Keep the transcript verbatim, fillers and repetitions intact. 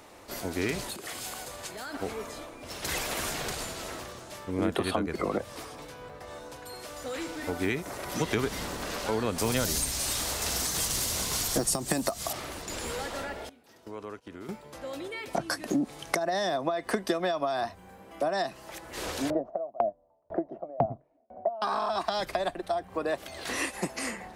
오케이. 어.うんとさんびょう俺。オッケー。もっと呼べ。あ、俺はどうにあり。やつさんペンタ。上ドラキル。あ、ガレン、お前空気読めやお前。ガレン。人間だろお前。空気読めや。ああ、変えられたここで。